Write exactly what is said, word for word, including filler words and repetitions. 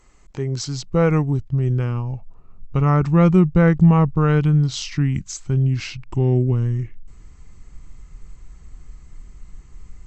Things is better with me now, but I'd rather beg my bread in the streets than you should go away.